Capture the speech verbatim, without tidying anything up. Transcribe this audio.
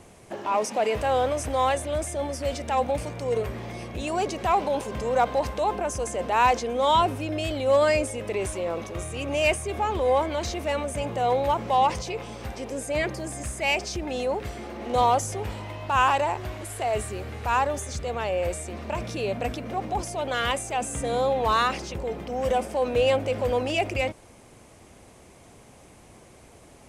Aos quarenta anos, nós lançamos o edital Bom Futuro. E o edital Bom Futuro aportou para a sociedade nove milhões e trezentos. E nesse valor nós tivemos então um aporte de duzentos e sete mil nosso para o SESI, para o Sistema S. Para quê? Para que proporcionasse ação, arte, cultura, fomento, economia criativa.